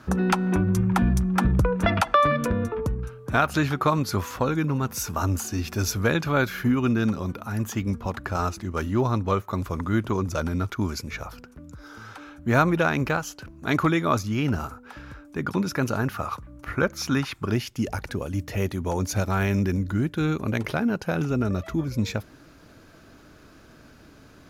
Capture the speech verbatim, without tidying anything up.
Herzlich willkommen zur Folge Nummer zwanzig des weltweit führenden und einzigen Podcasts über Johann Wolfgang von Goethe und seine Naturwissenschaft. Wir haben wieder einen Gast, einen Kollegen aus Jena. Der Grund ist ganz einfach. Plötzlich bricht die Aktualität über uns herein, denn Goethe und ein kleiner Teil seiner Naturwissenschaft